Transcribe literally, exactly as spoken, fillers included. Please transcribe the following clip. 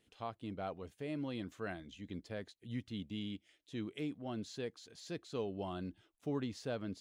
talking about with family and friends. You can text U T D to eight one six, six oh one, four seven